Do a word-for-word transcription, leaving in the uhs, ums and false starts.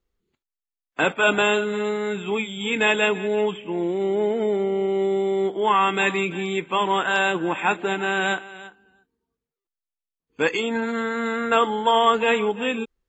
أفمن زين له سوء عمله فرآه حسنا فإن الله يضل